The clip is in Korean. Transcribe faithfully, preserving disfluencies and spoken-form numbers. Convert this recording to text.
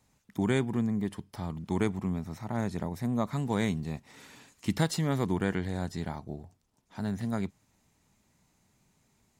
노래 부르는 게 좋다. 노래 부르면서 살아야지라고 생각한 거에 이제 기타 치면서 노래를 해야지라고 하는 생각이